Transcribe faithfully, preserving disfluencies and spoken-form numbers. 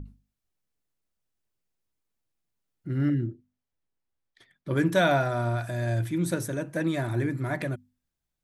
امم طب انت، آه، في مسلسلات تانية علمت معاك؟ انا